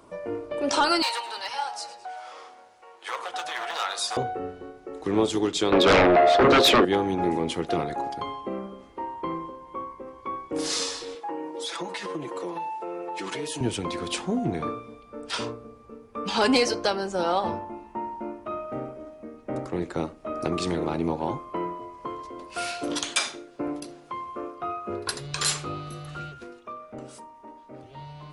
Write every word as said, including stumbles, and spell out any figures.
그럼 당연히 이 정도는 해야지. 유학할 때도 요리는 안 했어? 굶어 죽을지언정 손 다칠 위험이 있는 건 절대 안 했거든. 생각해보니까 요리해준 여자는 네가 처음이네. 많이 해줬다면서요? 그러니까 남기지 말고 많이 먹어.